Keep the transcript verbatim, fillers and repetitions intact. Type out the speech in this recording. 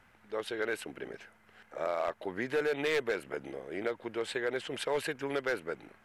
До сега не сум приметил. А, ако виделе, не е безбедно. Инаку до сега не сум се осетил небезбедно.